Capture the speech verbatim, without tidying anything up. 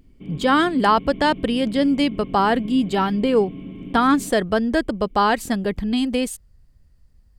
जां लापता प्रियजन दे बपार गी जानदे ओ, तां सरबंधत बपार संगठनें दे